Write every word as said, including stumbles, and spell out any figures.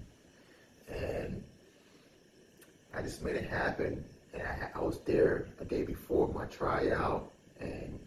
And I just made it happen. And I, I was there a day before my tryout, and